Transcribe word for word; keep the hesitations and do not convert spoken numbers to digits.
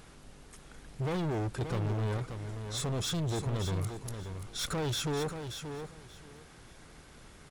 害を受けた者やその親族などが仕返しを